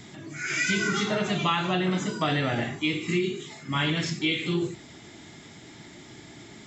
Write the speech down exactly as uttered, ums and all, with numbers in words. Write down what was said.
ठीक उसी तरह से बाद वाले में से पहले वाला है ए थ्री माइनस ए टू